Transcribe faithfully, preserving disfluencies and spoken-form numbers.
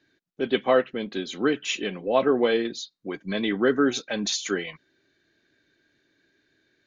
The department is rich in waterways, with many rivers and streams.